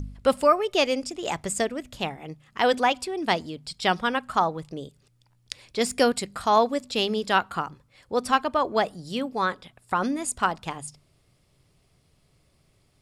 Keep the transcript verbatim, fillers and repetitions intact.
Before we get into the episode with Karen, I would like to invite you to jump on a call with me. Just go to call with jamie dot com. We'll talk about what you want from this podcast